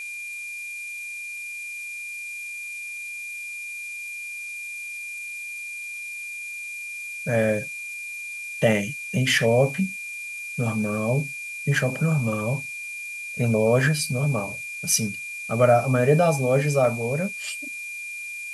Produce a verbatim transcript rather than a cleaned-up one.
É, tem. Tem shopping normal, tem shopping normal, tem lojas normal. Assim, agora, a maioria das lojas agora